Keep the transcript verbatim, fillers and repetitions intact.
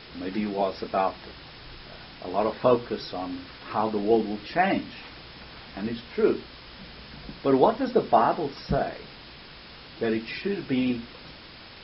Maybe it was about a lot of focus on how the world will change. And it's true. But what does the Bible say? That it should be